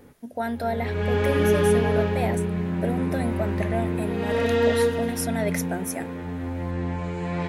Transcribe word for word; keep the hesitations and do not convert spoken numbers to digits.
En cuanto a las potencias europeas, pronto encontraron en Marruecos una zona de expansión.